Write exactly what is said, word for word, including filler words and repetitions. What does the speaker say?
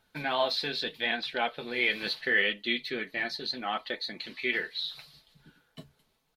Analysis advanced rapidly in this period due to advances in optics and computers.